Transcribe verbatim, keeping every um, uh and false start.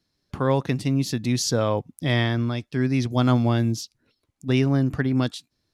Pearl continues to do so. And like through these one-on-ones, Leyland pretty much